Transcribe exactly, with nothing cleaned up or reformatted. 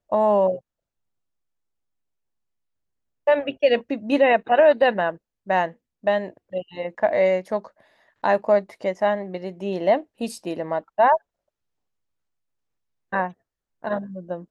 Oo, ben bir kere bir biraya para ödemem ben. Ben e, ka- e, çok alkol tüketen biri değilim. Hiç değilim hatta. Ha, anladım.